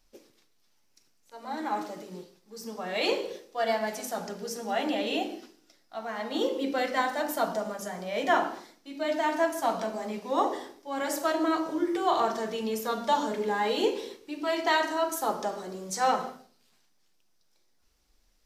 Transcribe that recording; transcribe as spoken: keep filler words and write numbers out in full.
समान अर्थ दिने बुझ्नुभयो है। पर्यायवाची शब्द बुझ्नुभयो नि है। अब हामी विपरीतार्थक शब्दमा जाने है त। विपरीतार्थक शब्द भनेको परस्परमा उल्टो अर्थ दिने शब्दहरूलाई विपरीतार्थक शब्द भनिन्छ।